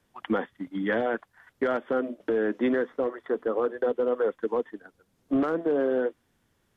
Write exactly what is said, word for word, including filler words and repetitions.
بود مسیحیت یا اصلا به دین اسلامی اعتقادی ندارم، ارتباطی ندارم. من